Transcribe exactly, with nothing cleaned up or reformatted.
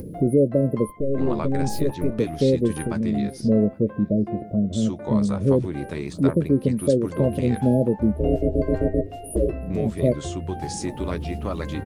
Uma lacracia de um pelúcide de baterias. Sua coisa favorita é estar brinquedos por doquier. Movendo su botecito ladito a ladito.